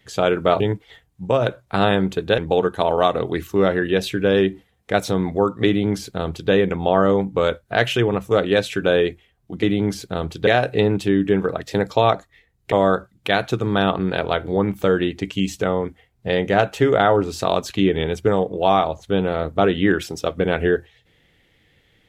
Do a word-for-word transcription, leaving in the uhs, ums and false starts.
excited about it. But I am today in Boulder, Colorado. We flew out here yesterday, got some work meetings um, today and tomorrow. But actually, when I flew out yesterday, meetings um, today, got into Denver at like ten o'clock. Car got to the mountain at like one thirty to Keystone and got two hours of solid skiing in. It's been a while. It's been uh, about a year since I've been out here.